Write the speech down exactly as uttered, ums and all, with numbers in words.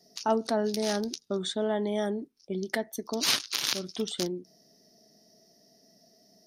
Hau taldean auzolanean elikatzeko sortu zen.